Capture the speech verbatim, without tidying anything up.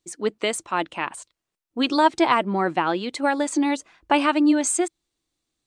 with this podcast. We'd love to add more value to our listeners by having you assist